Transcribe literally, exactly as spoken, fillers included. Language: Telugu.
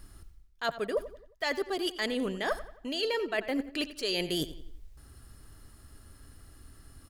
అప్పుడు తదుపరి అని ఉన్న నీలం బటన్ క్లిక్ చేయండి.